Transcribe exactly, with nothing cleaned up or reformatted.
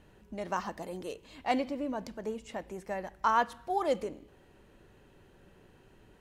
निर्वाह करेंगे। एनडीटीवी मध्य प्रदेश छत्तीसगढ़ आज पूरे दिन